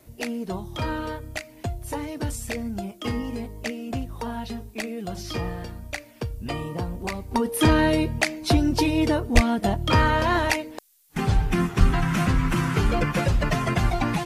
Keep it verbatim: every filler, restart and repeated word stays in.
一朵花，再把思念一点一滴化成雨落下。每当我不在，请记得我的爱。